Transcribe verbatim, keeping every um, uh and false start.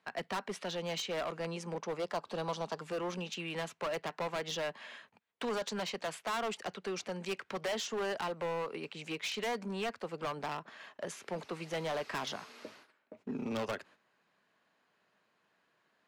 etapy starzenia się organizmu człowieka, które można tak wyróżnić i nas poetapować, że tu zaczyna się ta starość, a tutaj już ten wiek podeszły albo jakiś wiek średni. Jak to wygląda z punktu widzenia lekarza? No tak.